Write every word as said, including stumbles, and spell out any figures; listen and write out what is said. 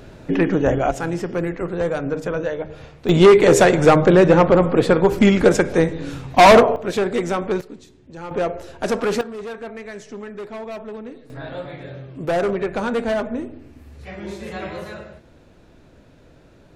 Penetrate हो जाएगा, आसानी से पेनिट्रेट हो जाएगा, अंदर चला जाएगा। तो ये एक ऐसा एग्जाम्पल है जहां पर हम प्रेशर को फील कर सकते हैं। और प्रेशर के एग्जाम्पल्स कुछ जहां पे आप, अच्छा प्रेशर मेजर करने का इंस्ट्रूमेंट देखा होगा आप लोगों ने, बैरोमीटर। बैरोमीटर कहाँ देखा है आपने?